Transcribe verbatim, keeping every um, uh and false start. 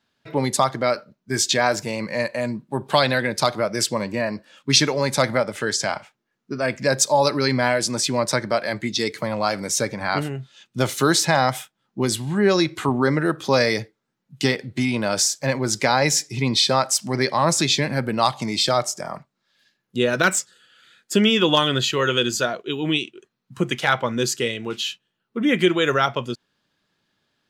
When we talked about this Jazz game, and, and we're probably never going to talk about this one again, we should only talk about the first half. Like, that's all that really matters, unless you want to talk about M P J coming alive in the second half. Mm-hmm. The first half was really perimeter play get, beating us, and it was guys hitting shots where they honestly shouldn't have been knocking these shots down. Yeah, that's, to me, the long and the short of it is that when we put the cap on this game, which would be a good way to wrap up this